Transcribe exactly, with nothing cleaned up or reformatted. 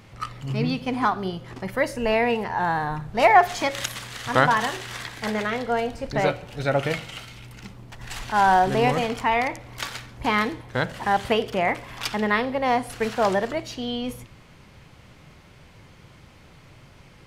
Mm-hmm. Maybe you can help me by first layering a layer of chips on okay. the bottom, and then I'm going to put... Is that, is that okay? Uh, layer more? the entire pan, okay. uh, plate there, and then I'm going to sprinkle a little bit of cheese.